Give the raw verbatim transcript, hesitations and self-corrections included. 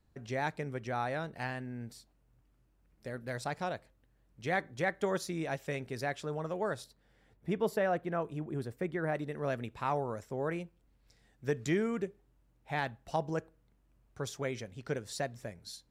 Jack and Vijaya, and they're they're psychotic. Jack Jack Dorsey, I think, is actually one of the worst. People say, like, you know, he, he was a figurehead. He didn't really have any power or authority. The dude had public persuasion. He could have said things.